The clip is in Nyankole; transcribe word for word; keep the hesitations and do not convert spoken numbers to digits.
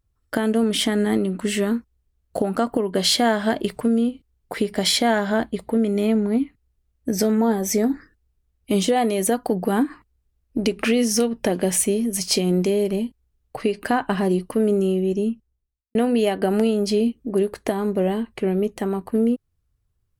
kandi omushana nigujwa kwonka kuruga shaaha ikumi kuhika shaaha ikumi n'emwe z'omwazyo enjura neeza kugwa degrees z'obutagasi zikyendeere kuhika ahari ikumi n'ibiri n'omuyaga mwingi guri kutambura kilomita makumi